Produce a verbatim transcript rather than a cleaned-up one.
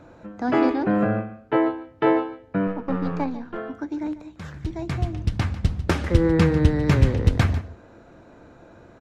どうする？お首痛いよ。お首が痛い。首が痛い。ぐー。